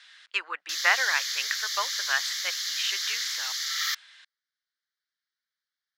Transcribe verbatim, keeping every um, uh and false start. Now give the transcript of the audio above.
It would be better, I think, for both of us that he should do so.